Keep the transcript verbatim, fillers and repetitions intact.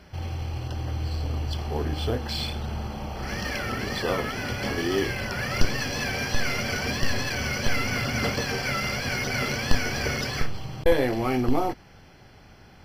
That's forty-six. twenty-seven. twenty-eight. Okay, wind them up.